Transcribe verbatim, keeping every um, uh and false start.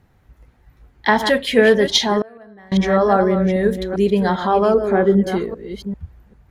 After cure, the cello and mandrel are removed, leaving a hollow carbon tube.